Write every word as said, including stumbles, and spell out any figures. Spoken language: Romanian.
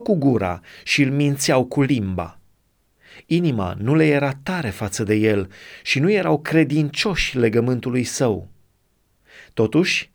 cu gura și îl mințeau cu limba. Inima nu le era tare față de el și nu erau credincioși legământului său. Totuși,